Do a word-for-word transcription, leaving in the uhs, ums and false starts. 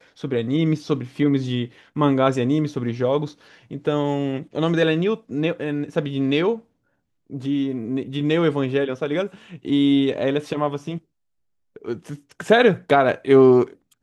sobre animes, sobre filmes de mangás e animes, sobre jogos. Então, o nome dela é Neo, Neo- é, sabe, de Neo, de, de Neo Evangelion, tá ligado? E ela se chamava assim. Sério? Cara, eu.